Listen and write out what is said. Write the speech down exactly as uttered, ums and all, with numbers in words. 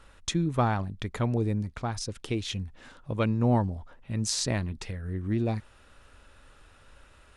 too violent to come within the classification of a normal and sanitary relaxation.